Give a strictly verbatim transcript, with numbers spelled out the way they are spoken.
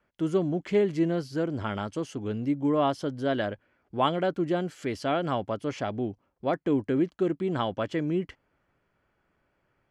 तुजो मुखेल जिनस जर न्हाणाचो सुगंधी गुळो आसत जाल्यार, वांगडा तुज्यान फेंसाळ न्हावपाचो शाबू, वा टवटवीत करपी न्हावपाचें मीठ